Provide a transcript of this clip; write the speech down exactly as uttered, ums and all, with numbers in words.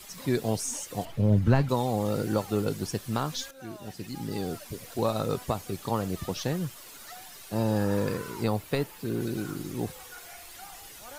que en, en, en blaguant euh, lors de, de cette marche, on s'est dit mais euh, pourquoi euh, pas Fécamp l'année prochaine. Euh, et en fait, euh,